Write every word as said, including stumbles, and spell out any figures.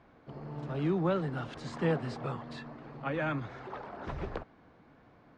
Are you well enough to steer this boat? I am.